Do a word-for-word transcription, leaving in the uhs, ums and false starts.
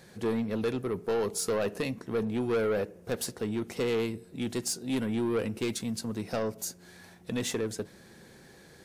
doing a little bit of both. So I think when you were at PepsiCo U K, you did, you know, you were engaging in some of the health initiatives that